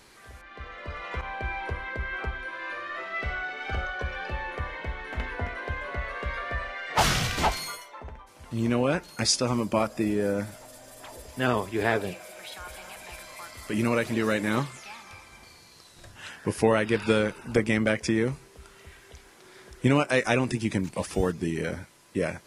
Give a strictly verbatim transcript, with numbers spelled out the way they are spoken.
You know what? I still haven't bought the, uh... No, you haven't. But you know what I can do right now? Before I give the, the game back to you? You know what? I, I don't think you can afford the, uh... Yeah.